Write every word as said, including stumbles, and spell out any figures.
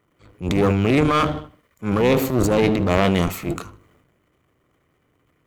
Ndiyo mlima mrefu zaidi barani Afrika.